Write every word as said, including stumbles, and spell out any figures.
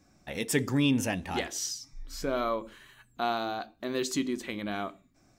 It's a green Zentai. Yes. So, uh, and there's two dudes hanging out.